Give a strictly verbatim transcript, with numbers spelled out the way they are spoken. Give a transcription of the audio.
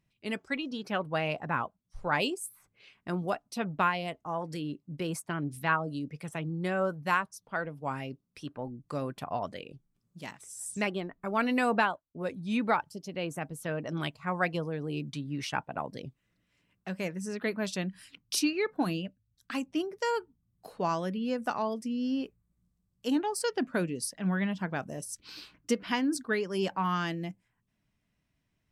in a pretty detailed way about price and what to buy at Aldi based on value, because I know that's part of why people go to Aldi. Yes. Megan, I want to know about what you brought to today's episode and like how regularly do you shop at Aldi? Okay, this is a great question. To your point, I think the quality of the Aldi and also the produce, and we're going to talk about this, depends greatly on